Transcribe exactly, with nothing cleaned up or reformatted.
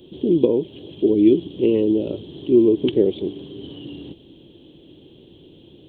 in both for you and uh, do a little comparison.